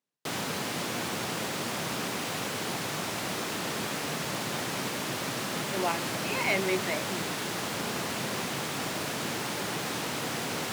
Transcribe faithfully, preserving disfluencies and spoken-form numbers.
Eu acho que é no inverno.